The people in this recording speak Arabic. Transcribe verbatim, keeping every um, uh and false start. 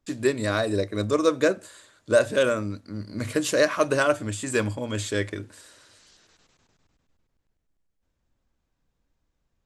الدنيا عادي، لكن الدور ده بجد لا فعلا م- ما كانش اي حد هيعرف يمشيه زي ما هو مشاه كده.